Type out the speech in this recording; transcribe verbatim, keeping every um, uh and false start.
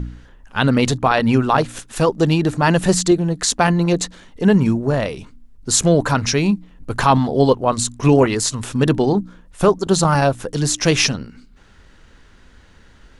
animated by a new life, felt the need of manifesting and expanding it in a new way. The small country, become all at once glorious and formidable, felt the desire for illustration.